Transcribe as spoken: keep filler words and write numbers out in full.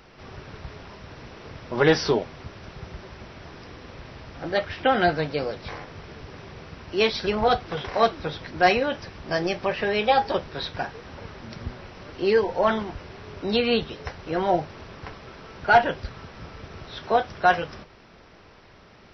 в лесу. А так что надо делать? Если отпуск, отпуск дают, они пошевелят отпуска, и он не видит. Ему кажут, скот кажут,